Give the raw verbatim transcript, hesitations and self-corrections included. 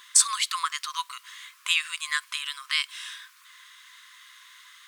その人まで届くっていう風になっているので、